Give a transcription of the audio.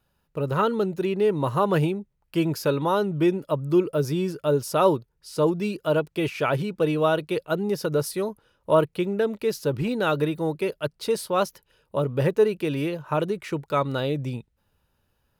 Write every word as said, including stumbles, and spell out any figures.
प्रधानमंत्री ने महामहिम king Salman bin Abdulaziz Al Saud, Saudi अरब के शाही परिवार के अन्य सदस्यों और किंगडम के सभी नागरिकों के अच्छे स्वास्थ्य और बेहतरी के लिए हार्दिक शुभकामनाएँ दीं।